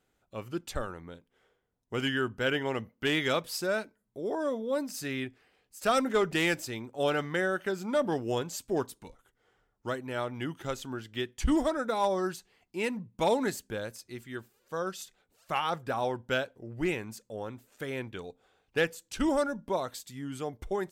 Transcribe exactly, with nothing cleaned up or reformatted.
of the tournament. Whether you're betting on a big upset or a one seed, it's time to go dancing on America's number one sportsbook. Right now, new customers get two hundred dollars in bonus bets if your first five dollars bet wins on FanDuel. That's two hundred bucks to use on points